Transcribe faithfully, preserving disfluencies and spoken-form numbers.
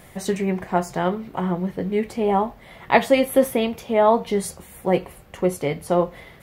Just a Dream Custom um, with a new tail. Actually, it's the same tail, just like twisted. So